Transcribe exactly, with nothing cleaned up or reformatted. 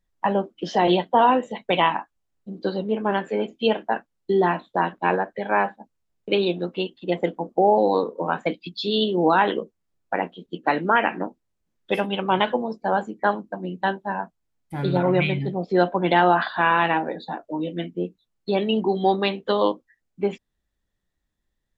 A lo, o sea, ella estaba desesperada. Entonces mi hermana se despierta, la saca a la terraza, creyendo que quería hacer popó o, o hacer chichi o algo, para que se calmara, ¿no? Pero mi hermana, como estaba así tan, también cansada, Tan ella obviamente dormida. no se iba a poner a bajar, a ver, o sea, obviamente, y en ningún momento